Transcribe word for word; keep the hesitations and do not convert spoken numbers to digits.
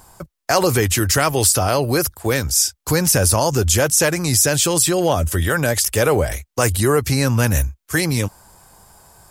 Elevate your travel style with Quince. Quince has all the jet-setting essentials you'll want for your next getaway, like European linen, premium